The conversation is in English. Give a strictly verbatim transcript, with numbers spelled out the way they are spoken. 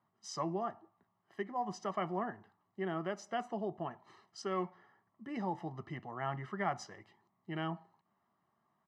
so what? Think of all the stuff I've learned. You know, that's that's the whole point. So be helpful to the people around you, for God's sake, you know?